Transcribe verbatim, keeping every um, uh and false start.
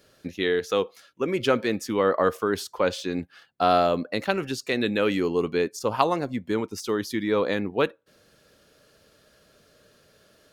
here. So let me jump into our, our first question um, and kind of just kind of know you a little bit. So how long have you been with the Story Studio, and what